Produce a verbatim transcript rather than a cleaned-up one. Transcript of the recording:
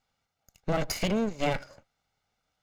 мультфильм вверх